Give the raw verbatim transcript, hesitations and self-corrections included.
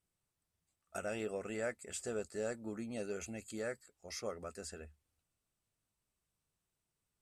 Haragi gorriak, hestebeteak, gurina edo esnekiak, osoak batez ere.